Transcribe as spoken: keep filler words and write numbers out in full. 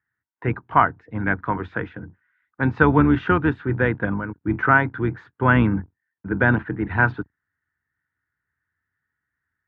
take part in that conversation. And so when we show this with data and when we try to explain the benefit it has to